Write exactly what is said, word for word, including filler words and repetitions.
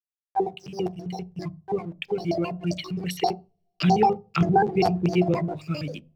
ubwiza bw'indirimbo wa muturanyi baguhaye cyangwa se hariyo abo uberewe baguhaye.